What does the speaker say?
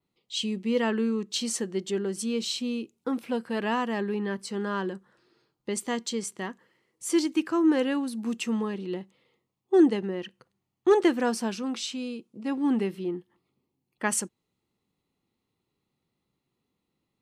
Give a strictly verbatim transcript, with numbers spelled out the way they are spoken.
și iubirea lui ucisă de gelozie și înflăcărarea lui națională. Peste acestea se ridicau mereu zbuciumările. Unde merg? Unde vreau să ajung și de unde vin? Ca să